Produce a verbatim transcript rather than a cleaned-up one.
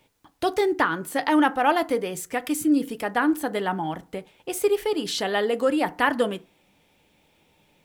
Totentanz è una parola tedesca che significa danza della morte e si riferisce all'allegoria tardo